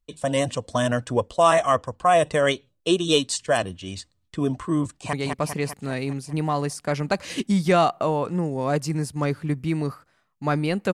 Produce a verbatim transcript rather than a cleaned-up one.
Financial Planner to apply our proprietary eighty-eight strategies to improve. Я непосредственно им занималась, скажем так. И я, ну, один из моих любимых моментов